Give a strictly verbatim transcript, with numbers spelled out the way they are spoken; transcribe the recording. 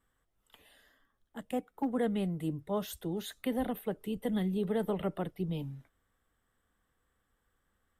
Aquest cobrament d'impostos queda reflectit en el Llibre del Repartiment.